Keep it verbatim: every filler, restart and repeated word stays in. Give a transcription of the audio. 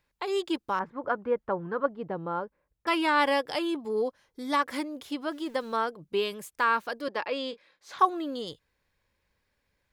ꯑꯩꯒꯤ passbook update ꯇꯧꯅꯕꯒꯤꯗꯃꯛ ꯀꯌꯥꯔꯛ ꯑꯩꯕꯨ ꯂꯥꯛꯍꯟꯈꯤꯕꯒꯤꯗꯃꯛ ꯕꯦꯡꯛ ꯁ꯭ꯇꯥꯐ ꯑꯗꯨꯗ ꯑꯩ ꯁꯥꯎꯅꯤꯡꯢ꯫